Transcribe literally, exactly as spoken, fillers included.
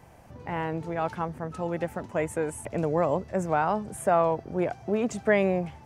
And we all come from totally different places in the world as well. So we, we each bring